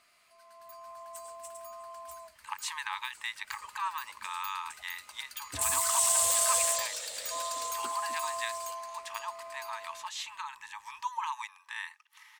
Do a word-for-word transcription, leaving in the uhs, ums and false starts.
아침에 나갈 때 이제 깜깜하니까 얘, 얘 좀 저녁하고 생각이 들 때가 있어요. 저번에 제가 이제 오후 저녁 때가 여섯 시인가 그런데 저 운동을 하고 있는데